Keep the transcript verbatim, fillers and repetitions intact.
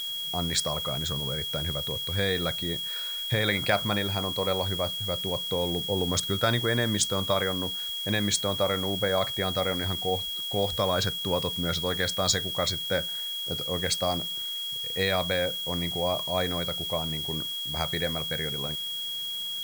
Annista alkaen, niin se on ollut erittäin hyvä tuotto heilläkin. Heilläkin Capmanillähän on todella hyvä, hyvä tuotto ollut. ollut. Mielestäni kyllä tämä niin kuin enemmistö on tarjonnut, enemmistö on tarjonnut, U B ja Aktia on tarjonnut ihan koht, kohtalaiset tuotot myös, että oikeastaan se, kuka sitten, että oikeastaan E A B on niin kuin ainoita, kuka on niin kuin vähän pidemmällä periodilla